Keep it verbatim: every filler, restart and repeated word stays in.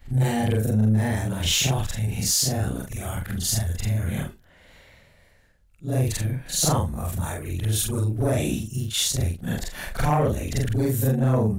madder than the man I shot in his cell at the Arkham Sanitarium. Later, some of my readers will weigh each statement, correlate it with the known